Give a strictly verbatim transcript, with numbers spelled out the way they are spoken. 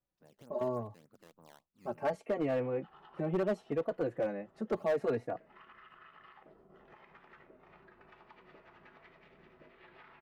手のひら返しということは、うん、まあ確かにあれも手のひら返しひどかったですからね。ちょっとかわいそうでした。